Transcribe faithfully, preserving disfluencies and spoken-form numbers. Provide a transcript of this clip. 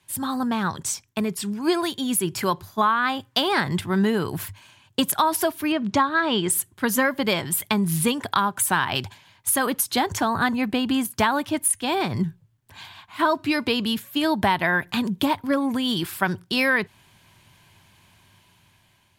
small amount, and it's really easy to apply and remove. It's also free of dyes, preservatives, and zinc oxide, so it's gentle on your baby's delicate skin. Help your baby feel better and get relief from irritation.